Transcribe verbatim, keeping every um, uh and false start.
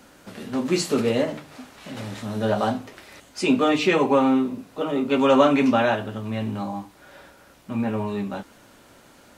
L'ho visto che è, e sono andato avanti. Sì, conoscevo che volevo anche imparare, però non mi hanno, non mi hanno voluto imparare.